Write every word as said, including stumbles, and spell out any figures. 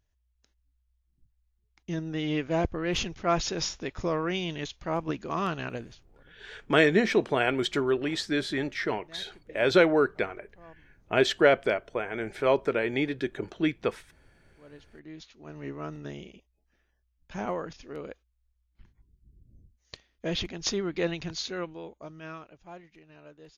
in the evaporation process, the chlorine is probably gone out of this water. My initial plan was to release this in chunks. As I worked on it, I scrapped that plan and felt that I needed to complete the f what is produced when we run the power through it. As you can see, we're getting considerable amount of hydrogen out of this